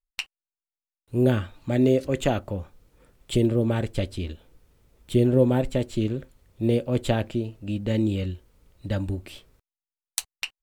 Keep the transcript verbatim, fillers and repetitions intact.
Ng'a ma ne ochako chenro mar Churchill? Chenro mar Churchill ne ochaki gi Daniel Ndambuki.